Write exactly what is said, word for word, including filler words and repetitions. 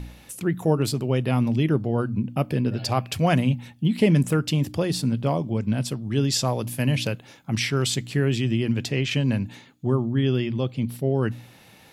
three quarters of the way down the leaderboard and up into right. the top twenty. And you came in thirteenth place in the Dogwood, and that's a really solid finish that I'm sure secures you the invitation, and we're really looking forward.